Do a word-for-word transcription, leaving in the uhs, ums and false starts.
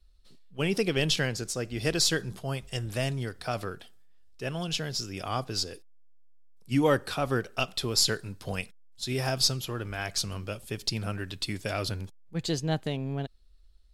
when you think of insurance, it's like you hit a certain point and then you're covered. Dental insurance is the opposite. You are covered up to a certain point. So you have some sort of maximum, about fifteen hundred to two thousand. Which is nothing when